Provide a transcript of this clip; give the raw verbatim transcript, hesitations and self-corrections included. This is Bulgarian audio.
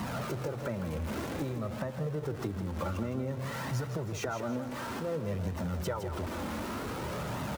и търпение. И има пет медитативни упражнения за повишаване на енергията на тялото.